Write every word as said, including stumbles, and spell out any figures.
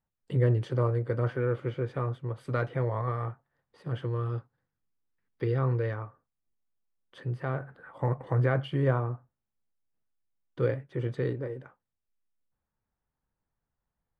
应该你知道那个当时不是像什么四大天王啊，像什么 Beyond 的呀，陈家黄黄家驹呀，对，就是这一类的。